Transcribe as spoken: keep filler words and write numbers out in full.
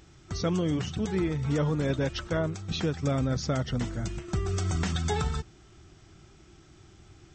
Са мною ў студыі ягоная дачка Святлана Сачанка.